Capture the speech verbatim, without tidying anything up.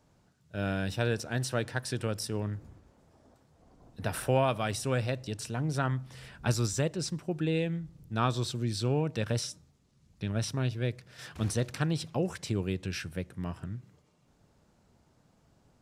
Äh, ich hatte jetzt ein, zwei Kacksituationen. Davor war ich so ahead, jetzt langsam. Also Z ist ein Problem, Nasus sowieso, der Rest, den Rest mache ich weg. Und Z kann ich auch theoretisch wegmachen.